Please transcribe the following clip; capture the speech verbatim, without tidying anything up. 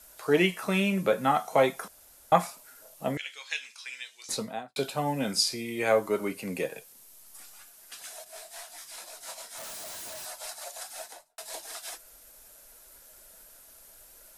pretty clean, but not quite clean enough. I'm going to go ahead and clean it with some acetone and see how good we can get it.